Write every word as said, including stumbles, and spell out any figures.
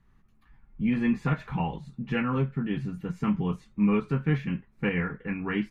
Using such calls generally produces the simplest, most efficient, fair, and race